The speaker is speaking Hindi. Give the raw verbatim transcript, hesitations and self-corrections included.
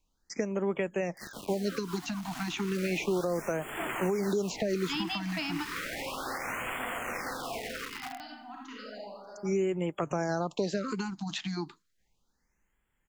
इसके अंदर वो कहते हैं वो अमिताभ बच्चन को फ्रेश होने में इशू हो रहा होता है, वो इंडियन स्टाइल उसको ये नहीं पता यार। आप तो ऐसा डर पूछ रही हो।